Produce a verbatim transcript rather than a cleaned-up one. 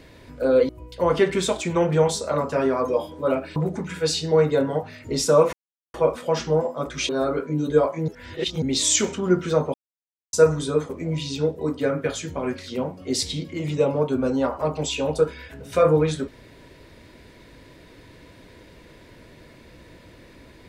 Euh, en quelque sorte une ambiance à l'intérieur à bord. Voilà, beaucoup plus facilement également, et ça offre franchement un toucher agréable, une odeur unique, mais surtout le plus important, ça vous offre une vision haut de gamme perçue par le client, et ce qui évidemment de manière inconsciente favorise le